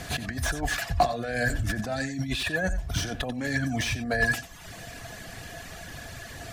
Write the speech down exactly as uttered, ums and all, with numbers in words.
kibiców, ale wydaje mi się, że to my musimy